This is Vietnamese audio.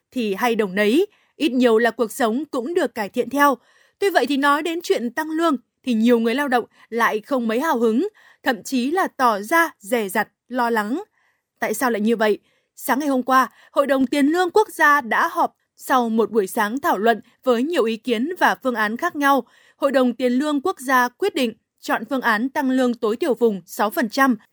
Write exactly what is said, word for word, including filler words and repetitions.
thì hay đồng nấy, ít nhiều là cuộc sống cũng được cải thiện theo. Tuy vậy thì nói đến chuyện tăng lương thì nhiều người lao động lại không mấy hào hứng, thậm chí là tỏ ra dè dặt, lo lắng. Tại sao lại như vậy? Sáng ngày hôm qua, Hội đồng Tiền lương Quốc gia đã họp sau một buổi sáng thảo luận với nhiều ý kiến và phương án khác nhau. Hội đồng Tiền lương Quốc gia quyết định chọn phương án tăng lương tối thiểu vùng sáu phần trăm